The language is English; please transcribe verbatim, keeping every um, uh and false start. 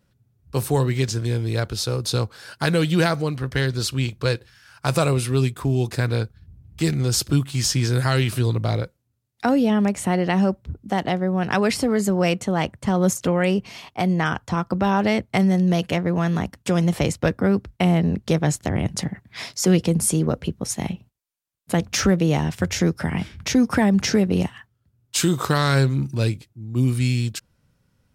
before we get to the end of the episode. So I know you have one prepared this week, but I thought it was really cool kind of getting the spooky season. How are you feeling about it? Oh, yeah, I'm excited. I hope that everyone, I wish there was a way to like tell the story and not talk about it and then make everyone like join the Facebook group and give us their answer so we can see what people say. It's like trivia for true crime. True crime trivia. True crime, like movie